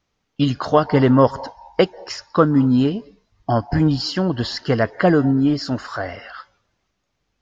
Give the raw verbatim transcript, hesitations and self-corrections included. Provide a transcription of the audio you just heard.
Il croit qu'elle est morte excommuniée en punition de ce qu'elle a calomnié son frère.